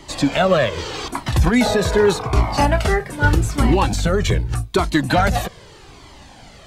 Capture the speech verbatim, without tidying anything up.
To L A Three sisters. Jennifer, come on this way. One surgeon. Doctor Garth.